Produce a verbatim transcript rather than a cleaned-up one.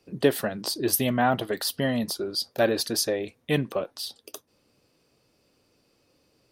difference is the amount of experiences, that is to say, inputs.